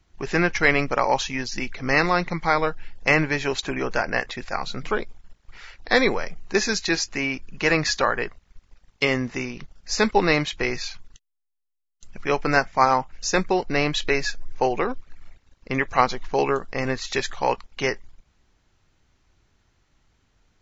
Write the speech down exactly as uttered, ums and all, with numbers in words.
within the training, but I'll also use the command line compiler and Visual Studio dot net two thousand three. Anyway, this is just the getting started in the simple namespace. If we open that file, simple namespace folder in your project folder, and it's just called Get.